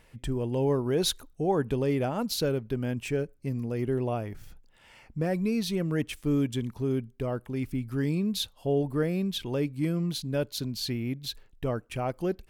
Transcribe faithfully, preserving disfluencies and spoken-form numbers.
to a lower risk or delayed onset of dementia in later life. Magnesium-rich foods include dark leafy greens, whole grains, legumes, nuts and seeds, dark chocolate,